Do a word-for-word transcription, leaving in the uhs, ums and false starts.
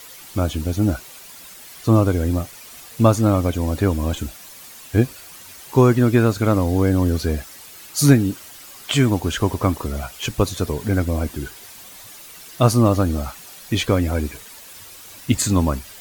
まあ心配すんな。そのあたりは今、松永課長が手を回しとる。え広域の警察からの応援を要請。すでに中国、四国、韓国から出発したと連絡が入っている。明日の朝には石川に入れる。いつの間に。